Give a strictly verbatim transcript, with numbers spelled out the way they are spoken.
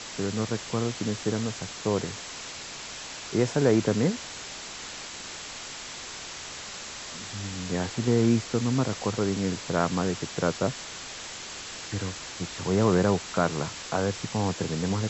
pero no recuerdo quiénes eran los actores. ¿Ella sale ahí también? Mm, Ya sí le he visto, no me recuerdo bien el trama de qué trata, pero pucha, voy a volver a buscarla. A ver si cuando terminemos de